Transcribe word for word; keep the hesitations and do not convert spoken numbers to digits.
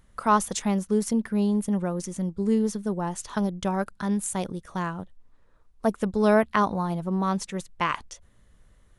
Across the translucent greens and roses and blues of the west hung a dark, unsightly cloud, like the blurred outline of a monstrous bat.